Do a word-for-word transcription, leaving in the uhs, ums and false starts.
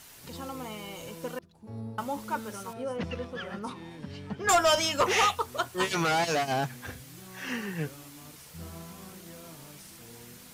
Que ya no me esté re... la mosca, pero no. Iba a decir eso, pero no. ¡No lo digo! ¡Qué mala!